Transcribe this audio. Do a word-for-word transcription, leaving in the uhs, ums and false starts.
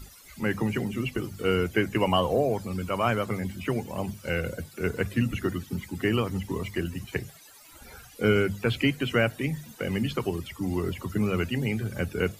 med kommissionens udspil. Øh, det, det var meget overordnet, men der var i hvert fald en intention om, øh, at, øh, at kildebeskyttelsen skulle gælde, og den skulle også gælde digitalt. Øh, der skete desværre det, da ministerrådet skulle, skulle finde ud af, hvad de mente, at, at